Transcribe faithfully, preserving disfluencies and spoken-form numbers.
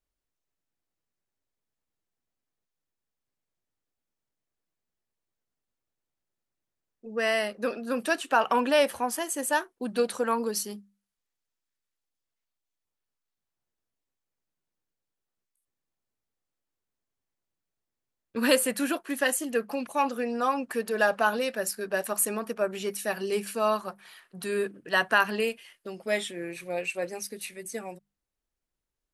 Ouais. Donc, donc toi, tu parles anglais et français, c'est ça? Ou d'autres langues aussi? Ouais, c'est toujours plus facile de comprendre une langue que de la parler parce que bah, forcément, t'es pas obligé de faire l'effort de la parler. Donc ouais, je, je vois, je vois bien ce que tu veux dire en